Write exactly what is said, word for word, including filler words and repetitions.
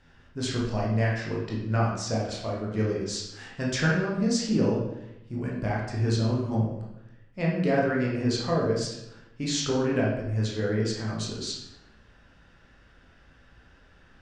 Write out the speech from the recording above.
This reply naturally did not satisfy Virgilius, and turning on his heel, he went back to his own home, and gathering in his harvest, he stored it up in his various houses.